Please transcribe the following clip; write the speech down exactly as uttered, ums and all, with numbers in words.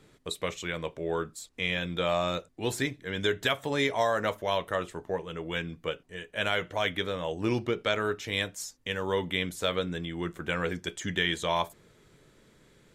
especially on the boards. And uh, we'll see. I mean, there definitely are enough wild cards for Portland to win, but it, and I would probably give them a little bit better chance in a road game seven than you would for Denver. I think the two days off